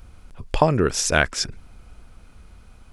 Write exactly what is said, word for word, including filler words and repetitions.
a ponderous Saxon.